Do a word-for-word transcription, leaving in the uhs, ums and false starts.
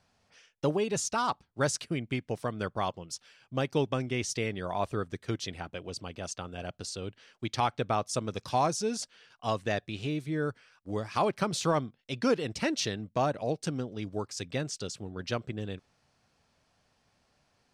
The way to stop rescuing people from their problems. Michael Bungay Stanier, author of The Coaching Habit, was my guest on that episode. We talked about some of the causes of that behavior, where how it comes from a good intention, but ultimately works against us when we're jumping in and